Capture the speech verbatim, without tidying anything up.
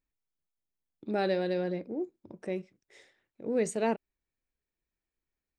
Vale, vale, vale. Uh, okey. Uh, esa era